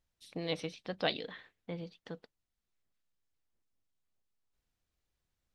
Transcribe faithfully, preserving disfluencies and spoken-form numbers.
Necesito tu ayuda. Necesito tu...